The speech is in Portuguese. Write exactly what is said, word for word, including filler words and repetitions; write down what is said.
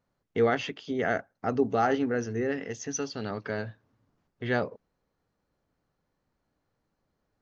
Eu acho que a, a dublagem brasileira é sensacional, cara. Eu já,